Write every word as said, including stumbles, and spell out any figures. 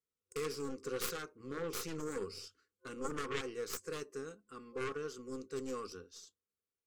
És un traçat molt sinuós, en una vall estreta amb vores muntanyoses.